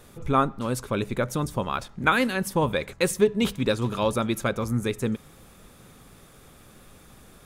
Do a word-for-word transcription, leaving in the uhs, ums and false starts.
Plant neues Qualifikationsformat. Nein, eins vorweg. Es wird nicht wieder so grausam wie zweitausendsechzehn.